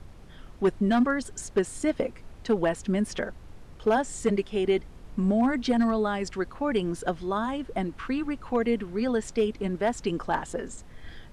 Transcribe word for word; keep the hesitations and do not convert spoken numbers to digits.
with numbers specific to Westminster, plus syndicated, more generalized recordings of live and pre-recorded real estate investing classes,